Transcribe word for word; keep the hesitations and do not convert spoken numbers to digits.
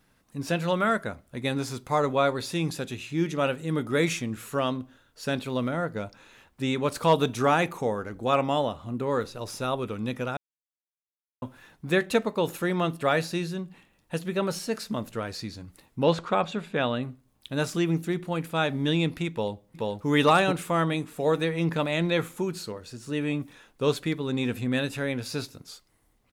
in Central America. Again, this is part of why we're seeing such a huge amount of immigration from Central America. The what's called the dry corridor, Guatemala, Honduras, El Salvador, Nicaragua. Their typical three-month dry season has become a six-month dry season. Most crops are failing, and that's leaving three point five million people who rely on farming for their income and their food source. It's leaving those people in need of humanitarian assistance.